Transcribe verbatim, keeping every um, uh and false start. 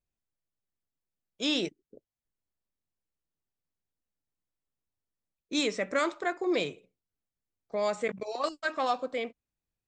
Isso, isso, é pronto para comer. Com a cebola, coloca o tempero